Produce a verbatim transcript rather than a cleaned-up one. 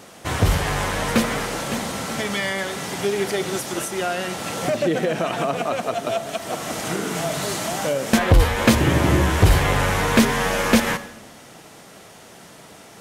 Hey man, you videotaping this for the C I A? Yeah. uh,